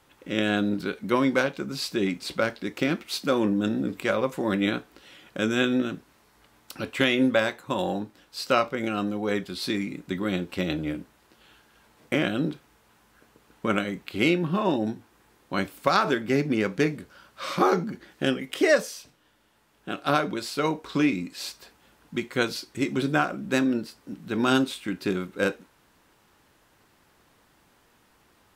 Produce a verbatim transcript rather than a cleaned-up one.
And going back to the States, back to Camp Stoneman in California, and then a train back home, stopping on the way to see the Grand Canyon. And when I came home, my father gave me a big hug and a kiss. And I was so pleased because he was not dem demonstrative at